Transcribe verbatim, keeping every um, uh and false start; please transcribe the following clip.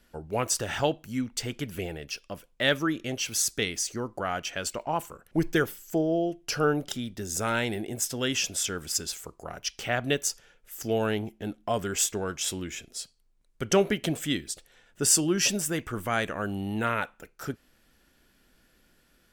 or wants to help you take advantage of every inch of space your garage has to offer. With their full turnkey design and installation services for garage cabinets, flooring, and other storage solutions. But don't be confused. The solutions they provide are not the cookie